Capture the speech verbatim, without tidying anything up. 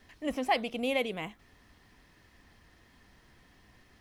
หรือฉันใส่บิกินี่เลยดีไหม